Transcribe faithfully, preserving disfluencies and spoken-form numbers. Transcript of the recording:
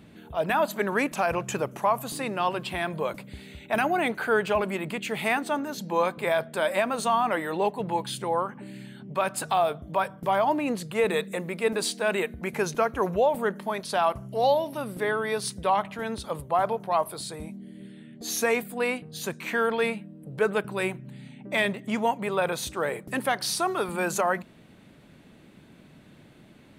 Uh, now it's been retitled to the Prophecy Knowledge Handbook. And I want to encourage all of you to get your hands on this book at uh, Amazon or your local bookstore. But, uh, but by all means get it and begin to study it, because Doctor Walvoord points out all the various doctrines of Bible prophecy safely, securely, biblically, and you won't be led astray. In fact, some of his arguments